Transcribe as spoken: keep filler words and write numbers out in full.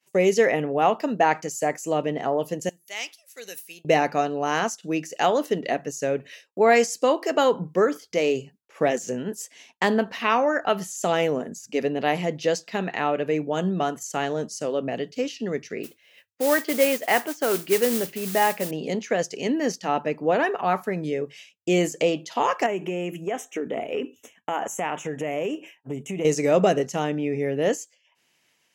Fraser, and welcome back to Sex, Love, and Elephants. And thank you for the feedback on last week's elephant episode, where I spoke about birthday presents and the power of silence, given that I had just come out of a one-month silent solo meditation retreat. For today's episode, given the feedback and the interest in this topic, what I'm offering you is a talk I gave yesterday, uh, Saturday, two days ago by the time you hear this,